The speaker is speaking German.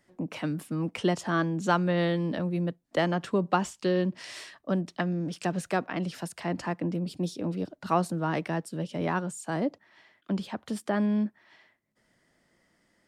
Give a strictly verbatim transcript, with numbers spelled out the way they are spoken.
kämpfen, klettern, sammeln, irgendwie mit der Natur basteln. Und ähm, ich glaube, es gab eigentlich fast keinen Tag, in dem ich nicht irgendwie draußen war, egal zu welcher Jahreszeit. Und ich habe das dann